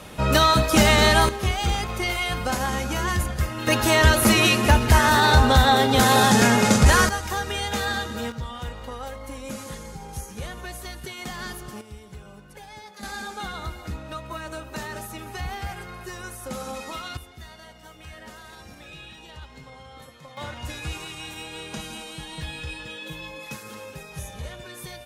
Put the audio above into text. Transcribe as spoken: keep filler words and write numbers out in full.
No quiero que te vayas, te quiero así cada mañana. Nada cambiará mi amor por ti, siempre sentirás que yo te amo. No puedo ver sin ver tus ojos, nada cambiará mi amor por ti.